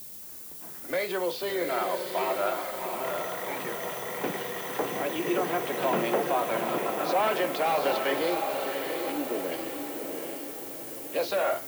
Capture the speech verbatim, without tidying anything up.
Major will see you now, Father. Thank you. Uh, you. You don't have to call me Father. Sergeant Towser speaking. Yes, sir.